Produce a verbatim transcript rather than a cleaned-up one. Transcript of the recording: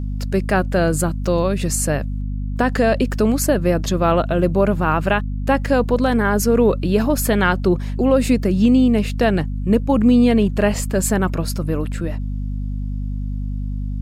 odpykat za to, že se tak i k tomu se vyjadřoval Libor Vávra, tak podle názoru jeho senátu uložit jiný než ten nepodmíněný trest se naprosto vylučuje.